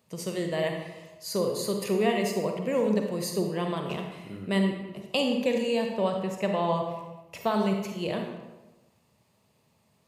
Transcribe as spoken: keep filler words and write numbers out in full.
och så vidare, så, så tror jag det är svårt beroende på hur stora man är. Mm. Men enkelhet och att det ska vara kvalitet